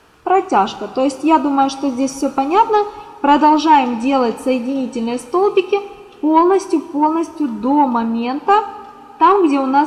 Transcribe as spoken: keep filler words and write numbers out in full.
Протяжка. То есть я думаю, что здесь все понятно. Продолжаем делать соединительные столбики полностью, полностью до момента, там, где у нас